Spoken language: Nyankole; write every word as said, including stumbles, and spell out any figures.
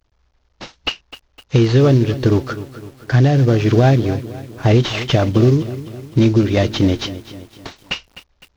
Eizooba nirituruka kandi aha rubaju rwaryo hariho ekicu kya bururu n'eiguru rya kinekye.